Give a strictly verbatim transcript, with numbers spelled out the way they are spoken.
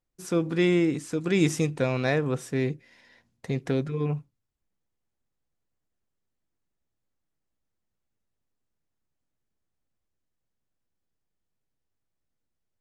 sobre, sobre isso, então, né? Você tem todo.